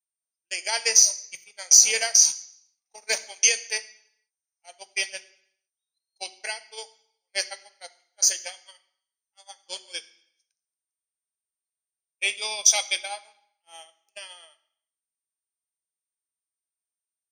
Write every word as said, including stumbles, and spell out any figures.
legales y financieras correspondientes a lo que en el contrato, en esta contratista se llama abandono de bienes. Ellos apelaron a una